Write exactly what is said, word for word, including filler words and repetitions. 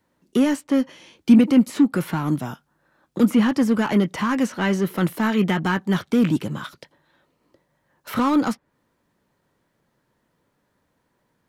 Erste, die mit dem Zug gefahren war. Und sie hatte sogar eine Tagesreise von Faridabad nach Delhi gemacht. Frauen aus